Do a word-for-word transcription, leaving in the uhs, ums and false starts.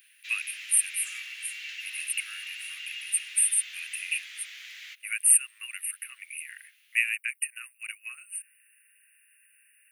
But, said Rose, in his turn interrupting Zeus' meditations, you had some motive for coming here. May I beg to know what it was?